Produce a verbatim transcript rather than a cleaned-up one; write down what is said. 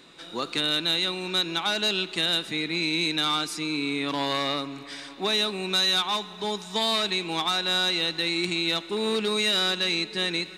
وكان يوما على الكافرين عسيرا ويوم يعض الظالم على يديه يقول يا ليتني